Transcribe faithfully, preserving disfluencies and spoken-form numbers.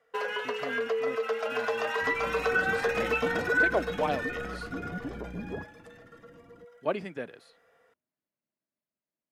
Take a wild guess. Why do you think that is?